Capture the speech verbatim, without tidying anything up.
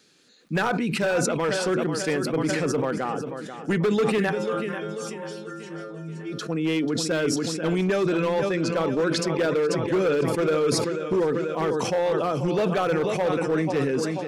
Not because of our circumstance, but because of our God. We've been looking at twenty-eight, which says, and we know that in all things God works together good for those who are, are called, uh, who love God and are called according to his